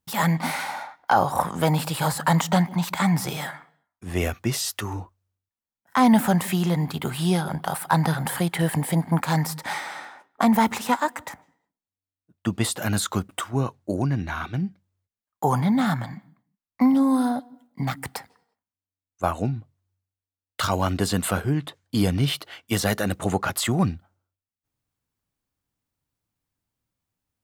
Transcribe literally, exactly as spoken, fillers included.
Jan, auch wenn ich dich aus Anstand nicht ansehe. Wer bist du? Eine von vielen, die du hier und auf anderen Friedhöfen finden kannst. Ein weiblicher Akt. Du bist eine Skulptur ohne Namen? Ohne Namen. Nur nackt. Warum? Trauernde sind verhüllt, ihr nicht. Ihr seid eine Provokation.